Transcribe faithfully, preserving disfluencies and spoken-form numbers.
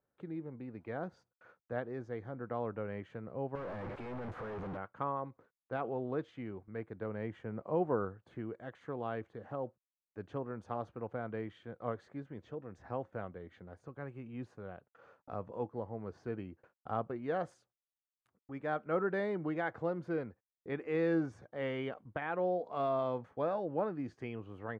can even be the guest, that is a one hundred dollars donation over at gaming for haven dot com. That will let you make a donation over to Extra Life to help the Children's Hospital Foundation, or excuse me, Children's Health Foundation. I still got to get used to that, of Oklahoma City. Uh, but yes, we got Notre Dame, we got Clemson. It is a battle of, well, one of these teams was ranked